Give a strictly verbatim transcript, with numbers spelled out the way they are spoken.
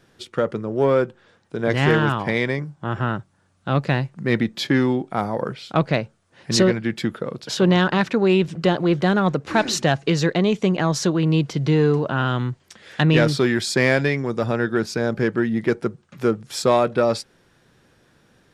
prepping the wood. The next now. day was painting. Uh-huh. Okay. Maybe two hours. Okay. And so, you're going to do two coats. So now after we've done we've done all the prep stuff, is there anything else that we need to do? Um, I mean, yeah, so you're sanding with the one hundred grit sandpaper. You get the, the sawdust